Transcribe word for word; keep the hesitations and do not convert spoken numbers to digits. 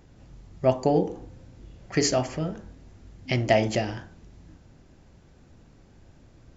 Rocco Kristoffer and Daijah